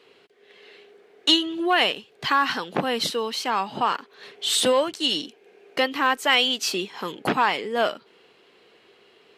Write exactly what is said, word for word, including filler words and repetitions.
因为他很会说笑话，所以跟他在一起很快乐。